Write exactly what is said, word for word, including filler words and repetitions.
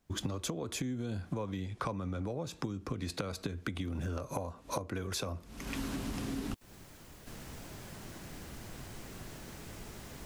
to tusind og toogtyve, hvor vi kommer med vores bud på de største begivenheder og oplevelser.